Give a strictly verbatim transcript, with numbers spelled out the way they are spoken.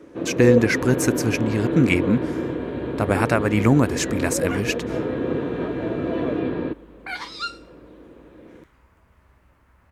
stillende Spritze zwischen die Rippen geben. Dabei hat er aber die Lunge des Spielers erwischt.